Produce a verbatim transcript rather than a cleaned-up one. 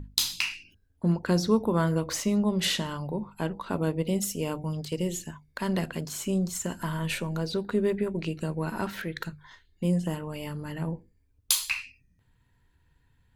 Omukazi w'okubanza kusinga omushango arikuhababira ensi ya Bungyereza kandi akagisingisa aha nshonga z'okwiba eby'obugiga bwa Afrika n'enzarwa yamaraho.